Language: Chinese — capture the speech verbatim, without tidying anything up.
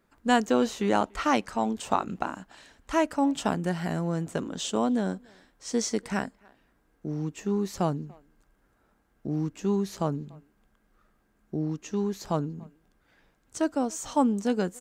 那就需要太空船吧。太空船的韩文怎么说呢？试试看，우주선，우주선，우주선。这个선这个字